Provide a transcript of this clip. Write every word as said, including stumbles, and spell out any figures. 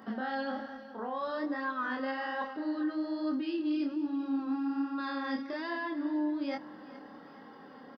بل على قلوبهم ما كانوا يكسبون